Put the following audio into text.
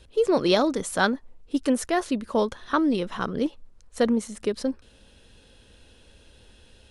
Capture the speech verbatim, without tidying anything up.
He's not the eldest son. He can scarcely be called Hamley of Hamley, said Missus Gibson.